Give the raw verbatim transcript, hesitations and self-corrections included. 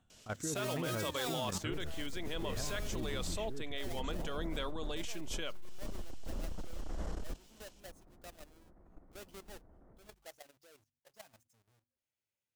Settlement of a lawsuit accusing him of sexually assaulting a woman during their relationship.